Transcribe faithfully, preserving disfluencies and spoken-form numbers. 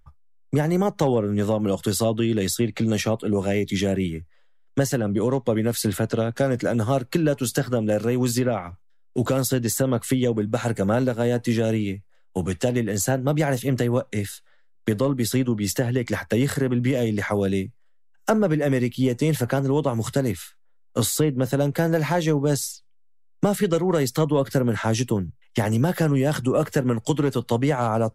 يعني ما تطور النظام الاقتصادي ليصير كل نشاط له غاية تجارية. مثلا بأوروبا بنفس الفترة كانت الأنهار كلها تستخدم للري والزراعة، وكان صيد السمك فيها وبالبحر كمان لغايات تجارية، وبالتالي الإنسان ما بيعرف إمتى يوقف، بيضل بيصيد وبيستهلك لحتى يخرب البيئة اللي حواليه. أما بالأمريكيتين فكان الوضع مختلف، الصيد مثلا كان للحاجة وبس، ما في ضرورة يصطادوا أكثر من حاجتهم، يعني ما كانوا يأخذوا أكثر من قدرة الطبيعة على